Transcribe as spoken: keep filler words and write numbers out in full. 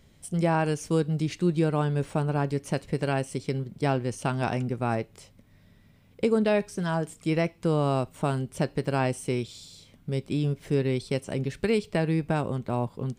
Letzten Jahres wurden die Studioräume von Radio Z P dreißig in Gjalvesanga eingeweiht. Egon Dirksen als Direktor von Z P dreißig, mit ihm führe ich jetzt ein Gespräch darüber und auch